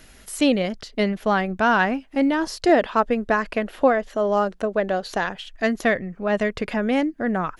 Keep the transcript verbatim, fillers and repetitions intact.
seen it in flying by, and now stood hopping back and forth along the window sash, uncertain whether to come in or not.